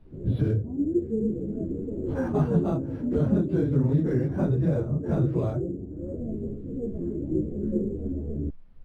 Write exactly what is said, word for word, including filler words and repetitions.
对，哈哈哈，这就容易被人看得见，看得出来。